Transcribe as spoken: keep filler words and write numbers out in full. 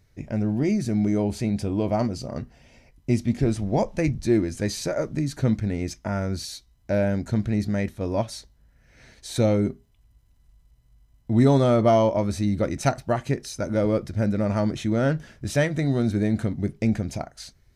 And the reason we all seem to love Amazon is because what they do is they set up these companies as um, companies made for loss. So we all know about, obviously, you got your tax brackets that go up depending on how much you earn. The same thing runs with income with income tax.